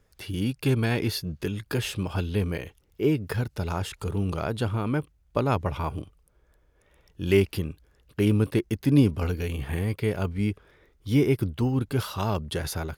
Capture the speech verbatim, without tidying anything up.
تھی کہ میں اس دلکش محلے میں ایک گھر تلاش کروں گا جہاں میں پلا بڑھا ہوں، لیکن قیمتیں اتنی بڑھ گئی ہیں کہ اب یہ ایک دور کے خواب جیسا لگتا ہے۔